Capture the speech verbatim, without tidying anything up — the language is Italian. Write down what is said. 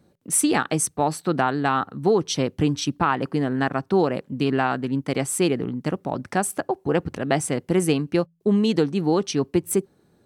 sia esposto dalla voce principale, quindi dal narratore della, dell'intera serie, dell'intero podcast, oppure potrebbe essere per esempio un middle di voci o pezzettini